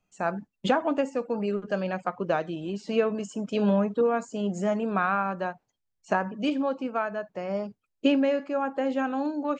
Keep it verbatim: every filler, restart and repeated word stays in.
sabe. Já aconteceu comigo também na faculdade isso, e eu me senti muito, assim, desanimada, sabe, desmotivada até, e meio que eu até já não gos